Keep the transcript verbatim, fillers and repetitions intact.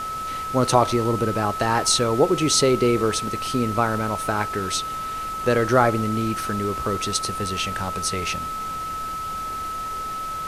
I want to talk to you a little bit about that. So what would you say, Dave, are some of the key environmental factors that are driving the need for new approaches to physician compensation?